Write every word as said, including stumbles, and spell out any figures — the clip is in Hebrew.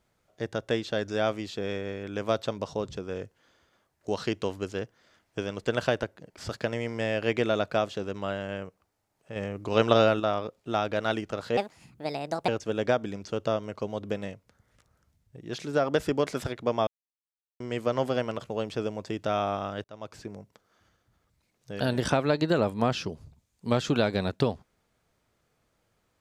את התשע, את זהבי שלבד שם בחוד, שזה הוא הכי טוב בזה, וזה נותן לך את השחקנים עם רגל על הקו, שזה גורם להגנה להתרחב, ולדור פרץ ולגבי למצוא את המקומות ביניהם. יש לזה הרבה סיבות לשחק במערכת. מוונוברים אנחנו רואים שזה מוציא את המקסימום. אני חייב להגיד עליו משהו, משהו להגנתו.